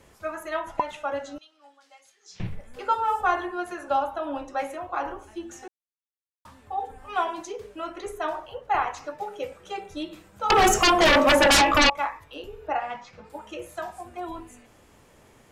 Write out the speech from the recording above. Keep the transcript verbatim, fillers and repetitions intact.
pra você não ficar de fora de nenhuma dessas dicas. E como é um quadro que vocês gostam muito, vai ser um quadro fixo com o nome de Nutrição em Prática. Por quê? Porque aqui todo esse conteúdo você vai colocar em prática, porque são conteúdos